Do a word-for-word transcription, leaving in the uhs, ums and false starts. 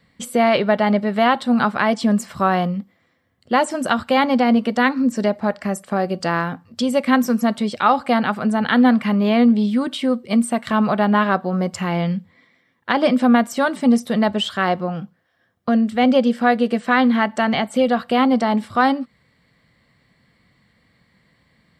sehr über deine Bewertung auf iTunes freuen. Lass uns auch gerne deine Gedanken zu der Podcast-Folge da. Diese kannst du uns natürlich auch gern auf unseren anderen Kanälen wie YouTube, Instagram oder Narabo mitteilen. Alle Informationen findest du in der Beschreibung. Und wenn dir die Folge gefallen hat, dann erzähl doch gerne deinen Freunden